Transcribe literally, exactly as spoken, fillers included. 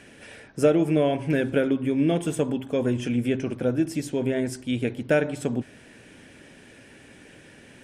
Zarówno preludium Nocy Sobótkowej, czyli Wieczór Tradycji Słowiańskich, jak i Targi Sobótkowe